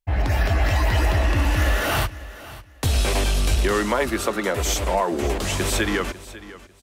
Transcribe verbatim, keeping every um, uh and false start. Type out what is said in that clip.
It reminds me of something out of Star Wars. It's City of... It's City of